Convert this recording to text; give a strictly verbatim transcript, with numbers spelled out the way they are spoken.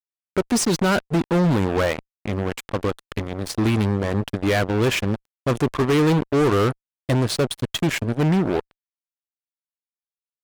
But this is not the only way in which public opinion is leading men to the abolition of the prevailing order and the substitution of a new order.